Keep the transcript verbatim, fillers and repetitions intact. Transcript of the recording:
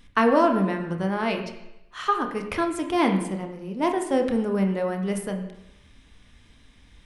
I well remember the night. Hark, it comes again, said Emily. Let us open the window and listen.